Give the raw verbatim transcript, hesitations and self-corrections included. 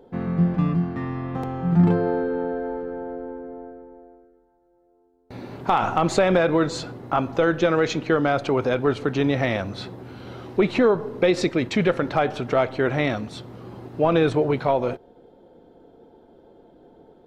Hi, I'm Sam Edwards. I'm third generation cure master with Edwards Virginia Hams. We cure basically two different types of dry cured hams. One is what we call the